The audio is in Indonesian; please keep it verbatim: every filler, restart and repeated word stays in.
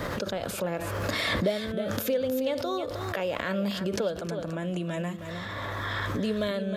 itu kayak flat dan, dan feelingnya tuh kayak aneh gitu loh teman-teman, dimana dimana